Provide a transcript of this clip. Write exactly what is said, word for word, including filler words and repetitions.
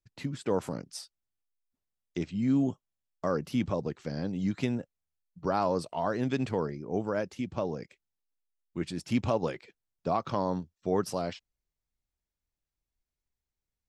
two storefronts. If you are a TeePublic fan, you can browse our inventory over at TeePublic, which is teepublic.com forward slash